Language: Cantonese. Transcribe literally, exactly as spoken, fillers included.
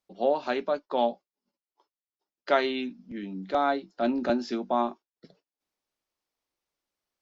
婆婆喺北角繼園街等緊小巴